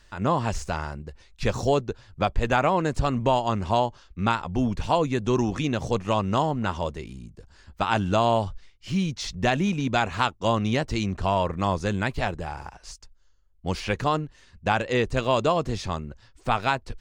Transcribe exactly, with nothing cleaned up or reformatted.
انا هستند که خود و پدرانتان با آنها معبودهای دروغین خود را نام نهاده اید و الله هیچ دلیلی بر حقانیت این کار نازل نکرده است. مشرکان در اعتقاداتشان فقط